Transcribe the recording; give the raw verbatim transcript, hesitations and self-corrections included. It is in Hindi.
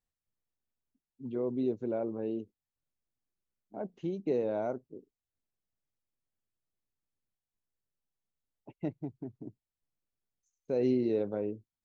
जो भी है फिलहाल भाई। हाँ ठीक है यार। सही है भाई।